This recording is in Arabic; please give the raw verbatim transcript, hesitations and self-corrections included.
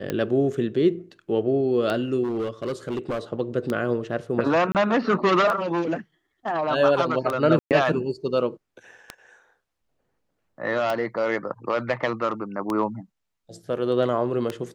لابوه في البيت، وابوه قال له خلاص خليك مع اصحابك، بات معاهم ومش عارف ايه ومسك. لما مسكوا ضربوا لا ايوه لما لما حدث رحنا له في الاخر النجان. ومسكه ضرب. ايوه عليك يا رضا، الواد ده كان ضرب من ابوه يومها. اصل رضا ده انا عمري ما شفت